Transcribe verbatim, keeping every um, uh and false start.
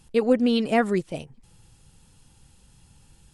It would mean everything.